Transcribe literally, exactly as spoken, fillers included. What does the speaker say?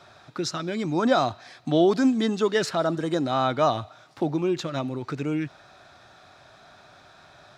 그 사명이 뭐냐? 모든 민족의 사람들에게 나아가 복음을 전함으로 그들을